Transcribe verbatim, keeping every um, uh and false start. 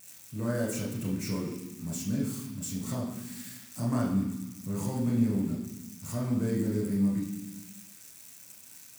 לא היה אפשר פתאום לשאול, מה שמך? מה שמך? עמדנו, רחוב בן יהודה. אכלנו בייגלה ועם אבי.